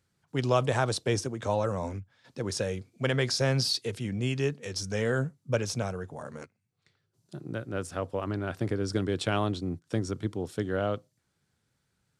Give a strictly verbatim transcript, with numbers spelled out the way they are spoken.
We'd love to have a space that we call our own, that we say, when it makes sense, if you need it, it's there, but it's not a requirement. That, that's helpful. I mean, I think it is going to be a challenge and things that people will figure out